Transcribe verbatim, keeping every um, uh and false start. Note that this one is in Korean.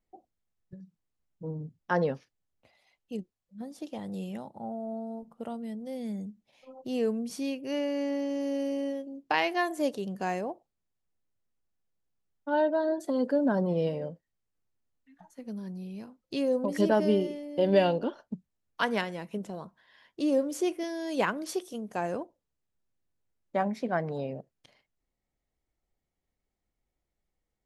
음, 아니요. 이 한식이 아니에요? 어, 그러면은 이 음식은 빨간색인가요? 빨간색은 아니에요. 빨간색은 아니에요? 이 어, 대답이 음식은 애매한가? 아니 아니야, 괜찮아. 이 음식은 양식인가요? 양식 아니에요.